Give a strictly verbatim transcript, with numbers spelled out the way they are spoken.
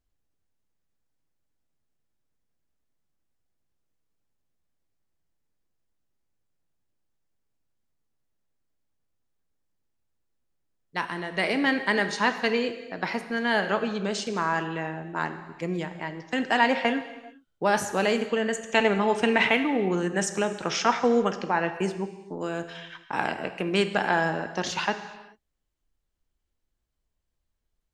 لأ، أنا دائمًا أنا مش عارفة ليه باحس إن أنا رأيي ماشي مع ال مع الجميع، يعني الفيلم اتقال عليه حلو وأس وألاقي إن كل الناس بتتكلم إن هو فيلم حلو والناس كلها بترشحه ومكتوب على الفيسبوك و آآ كمية بقى ترشيحات